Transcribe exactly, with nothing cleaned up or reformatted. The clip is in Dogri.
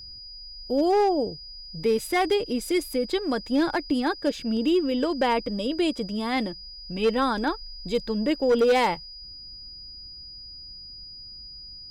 ओह्! देसै दे इस हिस्से च मतियां हट्टियां कश्मीरी विलो बैट नेईं बेचदियां हैन। में र्‌हान आं जे तुं'दे कोल एह् है।